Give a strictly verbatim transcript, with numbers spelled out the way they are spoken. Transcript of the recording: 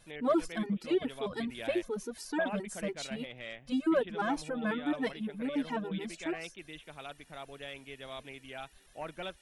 Most undutiful and faithless of servants, said she, do you at last remember that you really have a mistress?